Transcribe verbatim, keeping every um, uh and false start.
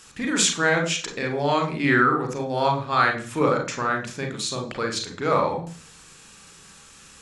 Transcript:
Peter scratched a long ear with a long hind foot, trying to think of some place to go.